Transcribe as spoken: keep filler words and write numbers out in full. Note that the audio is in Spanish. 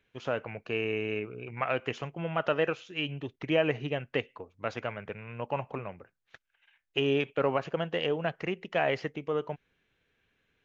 Tú sabes, como que, eh, ma- que son como mataderos industriales gigantescos, básicamente. No, no conozco el nombre. Eh, pero básicamente es una crítica a ese tipo de